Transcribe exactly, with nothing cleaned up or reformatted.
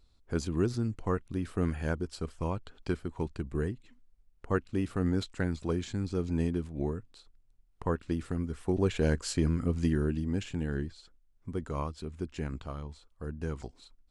has arisen partly from habits of thought difficult to break, partly from mistranslations of native words, partly from the foolish axiom of the early missionaries, the gods of the Gentiles are devils.